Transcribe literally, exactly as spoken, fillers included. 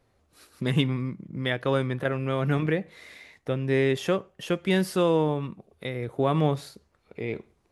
Me, me acabo de inventar un nuevo nombre, donde yo, yo pienso, eh, jugamos eh,